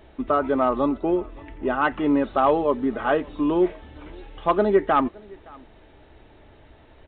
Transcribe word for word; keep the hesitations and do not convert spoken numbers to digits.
जनता जनार्दन को यहाँ के नेताओं और विधायक लोग ठगने के काम